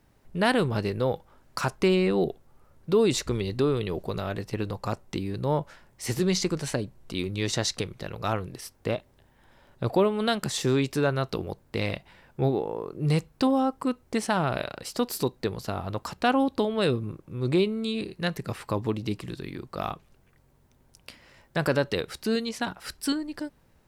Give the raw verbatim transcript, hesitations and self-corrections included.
なるまでの過程をどういう仕組みでどういうふうに行われているのかっていうのを説明してくださいっていう入社試験みたいなのがあるんですって。これもなんか秀逸だなと思って、もうネットワークってさ、一つとってもさ、あの語ろうと思えば無限になんていうか深掘りできるというか、なんかだって普通にさ、普通にか